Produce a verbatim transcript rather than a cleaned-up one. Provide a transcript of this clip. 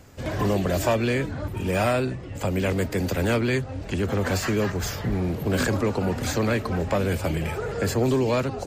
Un hombre afable, leal, familiarmente entrañable, que yo creo que ha sido pues un, un ejemplo como persona y como padre de familia. En segundo lugar,